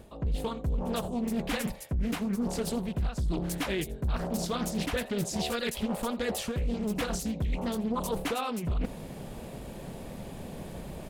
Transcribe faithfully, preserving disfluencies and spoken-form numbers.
Hab mich von unten nach oben gekämpft, Revoluzer so wie Castro. Ey, achtundzwanzig Battles, ich war der King von Dead Train und dass die Gegner nur Aufgaben waren.